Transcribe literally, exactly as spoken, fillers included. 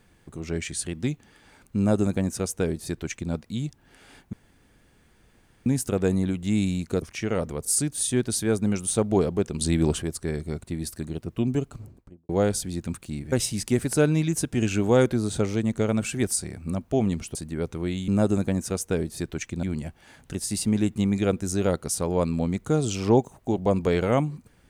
окружающей среды. Надо, наконец, расставить все точки над «и». Страдания людей, и как вчера, двадцать, все это связано между собой. Об этом заявила шведская активистка Грета Тунберг, прибывая с визитом в Киеве. Российские официальные лица переживают из-за сожжения Корана в Швеции. Напомним, что девятого июня надо, наконец, расставить все точки над «и». тридцатисемилетний мигрант из Ирака Салван Момика сжег Курбан-Байрам,